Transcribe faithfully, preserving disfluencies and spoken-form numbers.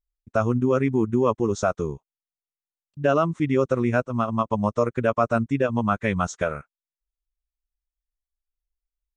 tahun dua ribu dua puluh satu. Dalam video terlihat emak-emak pemotor kedapatan tidak memakai masker.